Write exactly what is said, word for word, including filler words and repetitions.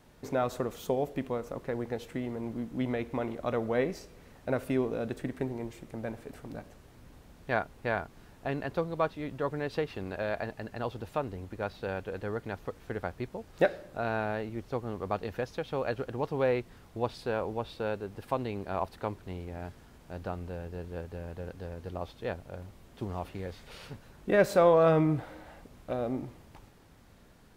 It's now sort of solved. People have, okay, we can stream and we, we make money other ways. And I feel uh, the three D printing industry can benefit from that. Yeah, yeah. And, and talking about you, the organization uh, and, and, and also the funding, because uh, they're working now for thirty-five people. Yep. Uh, you're talking about investors. So at, at what way was uh, was uh, the, the funding uh, of the company uh, uh, done the the, the, the, the the last yeah uh, two and a half years? Yeah. So um, um,